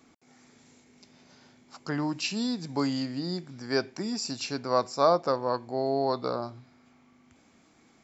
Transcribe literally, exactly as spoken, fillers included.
включить боевик две тысячи двадцатого года